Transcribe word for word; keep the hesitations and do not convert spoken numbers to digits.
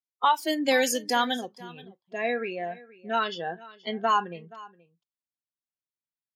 Often there is abdominal pain, diarrhea, nausea, and vomiting.